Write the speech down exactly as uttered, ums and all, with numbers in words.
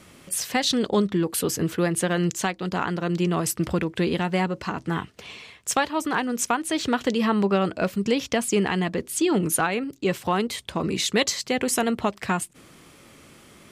Fashion- und Luxus-Influencerin zeigt unter anderem die neuesten Produkte ihrer Werbepartner. zweitausendeinundzwanzig machte die Hamburgerin öffentlich, dass sie in einer Beziehung sei. Ihr Freund Tommy Schmidt, der durch seinen Podcast